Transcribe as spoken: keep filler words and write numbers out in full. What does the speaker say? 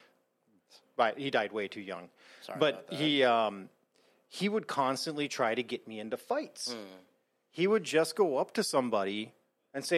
But he died way too young. Sorry but about that. he um, he would constantly try to get me into fights. Mm. He would just go up to somebody and say,